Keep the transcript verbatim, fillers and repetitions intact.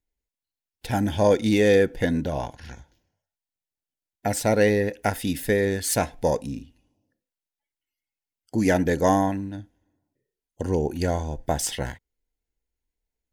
تنهایی پندار، اثر عفیف صهبایی. گویندگان: رؤیا بصره.